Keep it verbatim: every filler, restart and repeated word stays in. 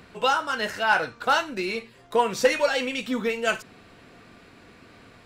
Va a manejar Candy con Sableye, Mimikyu, Gengar